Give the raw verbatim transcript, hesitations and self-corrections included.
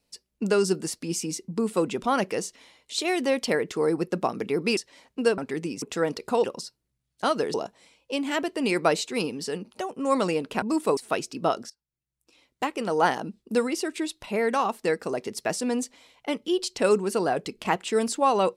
Those of the species Bufo japonicus shared their territory with the bombardier beetles, that counter these torrenticoidals. Others inhabit the nearby streams and don't normally encounter Bufo's feisty bugs. Back in the lab, the researchers paired off their collected specimens, and each toad was allowed to capture and swallow